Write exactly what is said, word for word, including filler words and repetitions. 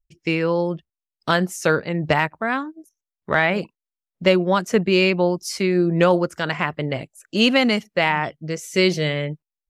filled, uncertain backgrounds, right? They want to be able to know what's going to happen next, even if that decision